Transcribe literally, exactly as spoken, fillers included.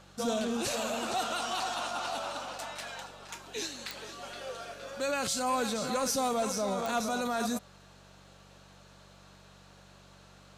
ببخشید آقا جان یا صاحب الزمان اول مجلس